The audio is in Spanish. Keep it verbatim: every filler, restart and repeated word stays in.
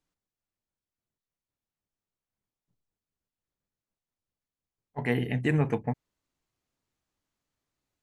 Ok, entiendo tu punto.